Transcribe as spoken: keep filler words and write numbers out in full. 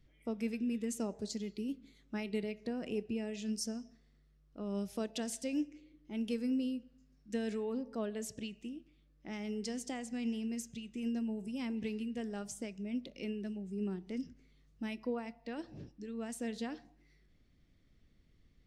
for giving me this opportunity, my director, A P Arjun sir, uh, for trusting and giving me the role called as Preeti. And just as my name is Preeti in the movie, I'm bringing the love segment in the movie Martin. My co-actor, Dhruva Sarja.